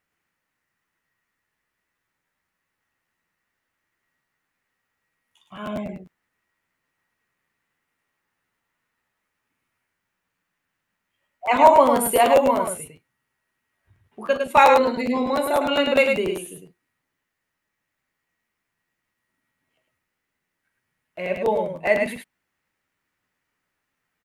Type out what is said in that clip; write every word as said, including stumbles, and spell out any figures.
はい。É romance, é romance. Porque tu falando de romance, eu me lembrei desse. É bom, é dif